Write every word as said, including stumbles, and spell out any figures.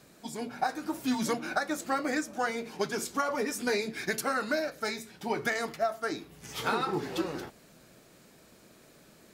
I can confuse him, I can scramble his brain, or just scrabble his name and turn Mad Face to a damn cafe. Huh?